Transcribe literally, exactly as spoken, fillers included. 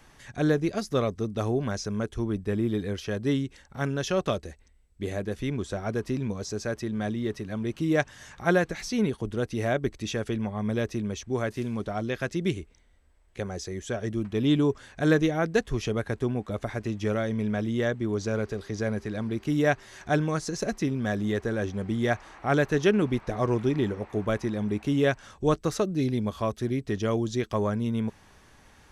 الذي أصدرت ضده ما سمته بالدليل الإرشادي عن نشاطاته، بهدف مساعدة المؤسسات المالية الأمريكية على تحسين قدرتها باكتشاف المعاملات المشبوهة المتعلقة به. كما سيساعد الدليل الذي أعدته شبكة مكافحة الجرائم المالية بوزارة الخزانة الأمريكية المؤسسات المالية الأجنبية على تجنب التعرض للعقوبات الأمريكية والتصدي لمخاطر تجاوز قوانين